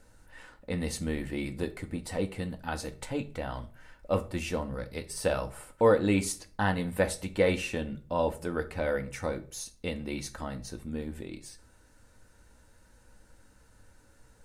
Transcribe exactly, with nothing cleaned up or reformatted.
in this movie that could be taken as a takedown of the genre itself, or at least an investigation of the recurring tropes in these kinds of movies.